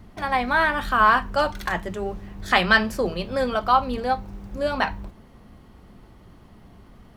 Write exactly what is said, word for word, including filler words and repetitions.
อะไรมากนะคะก็อาจจะดูไขมันสูงนิดนึงแล้วก็มีเรื่องเรื่องแบบ